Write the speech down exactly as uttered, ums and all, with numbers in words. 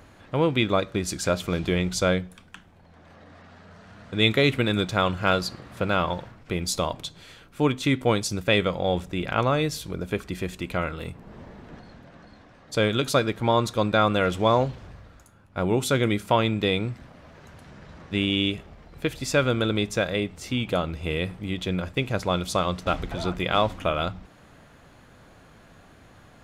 and will be likely successful in doing so. The engagement in the town has, for now, been stopped. forty-two points in the favour of the Allies, with a fifty fifty currently. So it looks like the command's gone down there as well. Uh, we're also going to be finding the fifty-seven millimeter AT gun here. Eugen, I think, has line of sight onto that because of the Aufklärer.